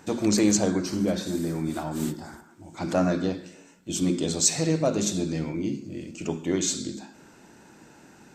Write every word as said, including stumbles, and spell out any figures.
공생의 사역을 준비하시는 내용이 나옵니다. 뭐 간단하게 예수님께서 세례받으시는 내용이 기록되어 있습니다.